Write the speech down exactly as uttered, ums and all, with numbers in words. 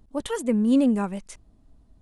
What was the meaning of it?